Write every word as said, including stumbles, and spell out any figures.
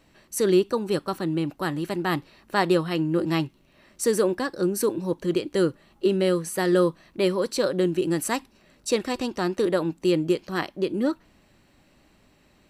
xử lý công việc qua phần mềm quản lý văn bản và điều hành nội ngành, sử dụng các ứng dụng hộp thư điện tử, email, Zalo để hỗ trợ đơn vị ngân sách, triển khai thanh toán tự động tiền điện thoại, điện nước,